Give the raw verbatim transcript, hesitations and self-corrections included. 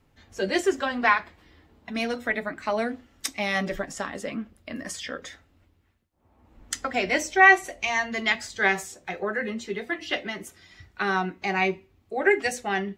So this is going back. I may look for a different color and different sizing in this shirt. Okay, this dress and the next dress I ordered in two different shipments. Um, and I ordered this one